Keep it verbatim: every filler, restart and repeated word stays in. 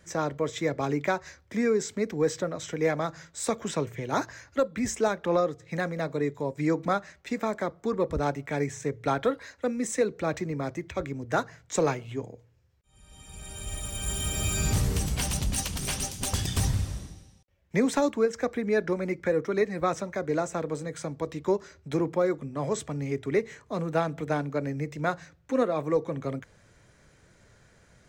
चार वर्षीय बालिका क्लियो स्मिथ वेस्टर्न अस्ट्रेलियामा सकुशल फेला र बीस लाख डलर हिनामिना गरेको अभियोगमा फिफाका पूर्व पदाधिकारी सेप ब्ल्याटर र मिसेल प्लाटिनीमाथि ठगी मुद्दा चलाइयो। न्यू साउथ वेल्सका प्रिमियर डोमिनिक पेरेटोले निर्वाचनका बेला सार्वजनिक सम्पत्तिको दुरुपयोग नहोस् भन्ने हेतुले अनुदान प्रदान गर्ने नीतिमा पुनरावलोकन गर्न